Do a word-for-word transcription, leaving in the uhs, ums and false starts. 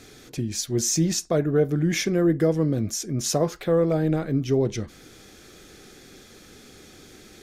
was seized by the revolutionary governments in South Carolina and Georgia.